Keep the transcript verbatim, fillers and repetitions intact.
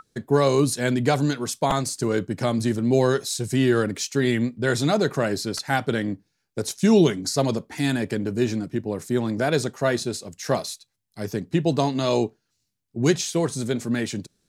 It grows and the government response to it becomes even more severe and extreme. There's another crisis happening that's fueling some of the panic and division that people are feeling. That is a crisis of trust. I think people don't know which sources of information